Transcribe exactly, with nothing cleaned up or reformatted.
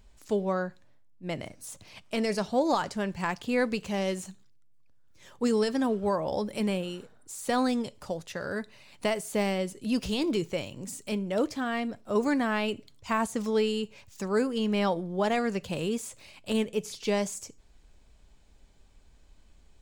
four minutes. And there's a whole lot to unpack here because we live in a world, in a selling culture that says you can do things in no time, overnight, passively, through email, whatever the case. And it's just